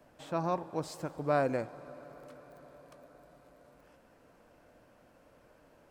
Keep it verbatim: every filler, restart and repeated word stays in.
الشهر واستقباله.